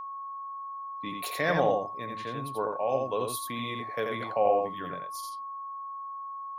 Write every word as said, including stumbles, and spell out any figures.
The Camel engines were all low-speed, heavy-haul units.